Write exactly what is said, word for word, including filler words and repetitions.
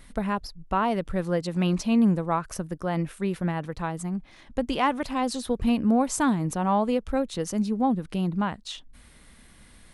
perhaps buy the privilege of maintaining the rocks of the glen free from advertising, but the advertisers will paint more signs on all the approaches and you won't have gained much.